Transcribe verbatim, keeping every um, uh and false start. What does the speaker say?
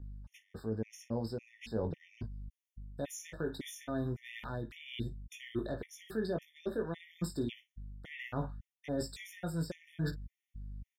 for themselves and children. An effort to find I P to epic. For example, look at Ryan Steve now has two thousand seven hundred